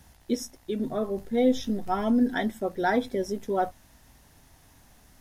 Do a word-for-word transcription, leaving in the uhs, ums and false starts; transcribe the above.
Ist im europäischen Rahmen ein Vergleich der Situation